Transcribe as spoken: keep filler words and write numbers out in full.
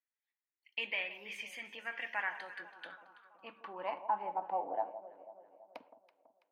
Ed egli si sentiva preparato a tutto, eppure aveva paura.